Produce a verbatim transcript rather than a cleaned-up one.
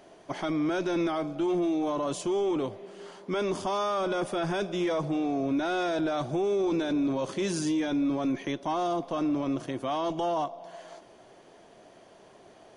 محمدًا عبده ورسوله من خالف هديه نال هونا وخزيا وانحطاطا وانخفاضا.